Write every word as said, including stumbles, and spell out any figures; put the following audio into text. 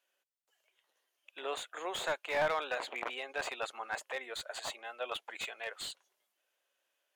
Los Rus saquearon las viviendas y los monasterios, asesinando a los prisioneros.